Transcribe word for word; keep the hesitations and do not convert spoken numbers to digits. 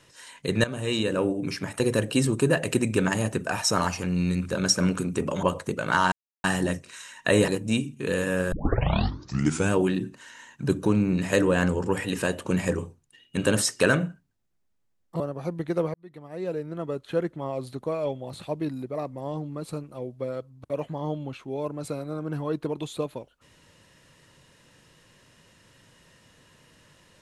انما هي لو مش محتاجه تركيز وكده، اكيد الجماعيه هتبقى احسن، عشان انت مثلا ممكن تبقى مرك تبقى مع اهلك، اي حاجات دي آه، اللي فيها وال... بتكون حلوه يعني، والروح اللي فيها تكون حلوه. انت نفس الكلام؟ هو انا بحب كده، بحب الجماعيه لان انا بتشارك مع اصدقائي او مع اصحابي اللي بلعب معاهم مثلا، او ب... بروح معاهم مشوار مثلا. انا من هوايتي برضو السفر.